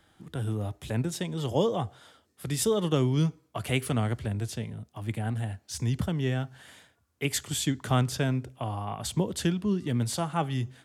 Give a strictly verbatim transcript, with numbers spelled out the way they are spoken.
der hedder Plantetingets Rødder. Fordi sidder du derude og kan ikke få nok af Plantetinget, og vil gerne have snigpremiere, eksklusivt content og små tilbud, jamen så har vi